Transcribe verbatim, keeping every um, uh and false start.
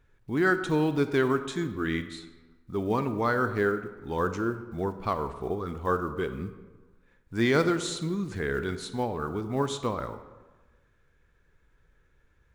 We are told that there were two breeds, the one wire-haired, larger, more powerful, and harder bitten, the other smooth-haired and smaller with more style.